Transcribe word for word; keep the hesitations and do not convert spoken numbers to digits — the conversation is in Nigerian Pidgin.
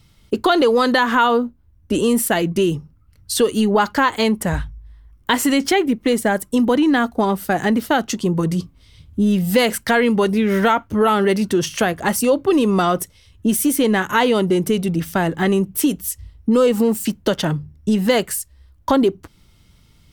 e come dey wonder how the inside dey. So e waka enter. As e dey check the place out, im body now come fire and the fire chook im body. E vex, carry im body wrap round ready to strike. As e open im mouth, e see say na iron dem take do the file and im teeth no even fit touch am. E vex, come dey